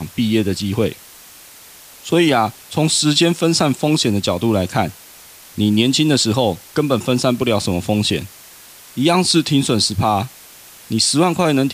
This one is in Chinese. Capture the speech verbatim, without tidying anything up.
毕业的机会。所以啊，从时间分散风险的角度来看，你年轻的时候根本分散不了什么风险，一样是停损 百分之十， 你十万块能